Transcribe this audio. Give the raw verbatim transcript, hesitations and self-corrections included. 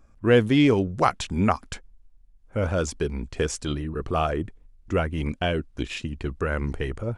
"Reveal what not?" her husband testily replied, dragging out the sheet of brown paper.